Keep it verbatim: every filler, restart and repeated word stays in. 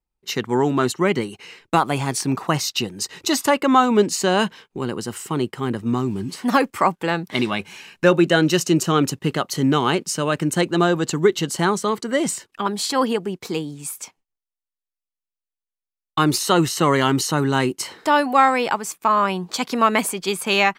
Richard were almost ready, but they had some questions. "Just take a moment, sir." Well, it was a funny kind of moment. No problem. Anyway, they'll be done just in time to pick up tonight, so I can take them over to Richard's house after this. I'm sure he'll be pleased. I'm so sorry I'm so late. Don't worry, I was fine. Checking my messages here.